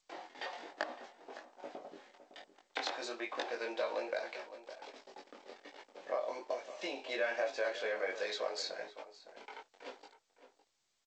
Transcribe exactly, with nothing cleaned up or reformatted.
Just because it'll be quicker than doubling back. Right, I think you don't have to actually remove these ones, so